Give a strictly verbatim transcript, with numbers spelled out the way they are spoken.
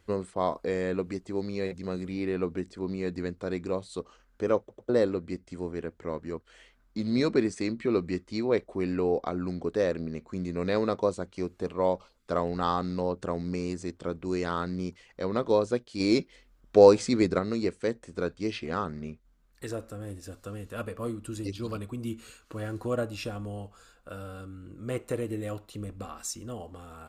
non fa, ehm, l'obiettivo mio è dimagrire, l'obiettivo mio è diventare grosso, però qual è l'obiettivo vero e proprio? Il mio, per esempio, l'obiettivo è quello a lungo termine, quindi non è una cosa che otterrò tra un anno, tra un mese, tra due anni, è una cosa che poi si vedranno gli effetti tra dieci anni. Esattamente, esattamente. Vabbè, poi tu sei E giovane, quindi puoi ancora, diciamo, ehm, mettere delle ottime basi, no? Ma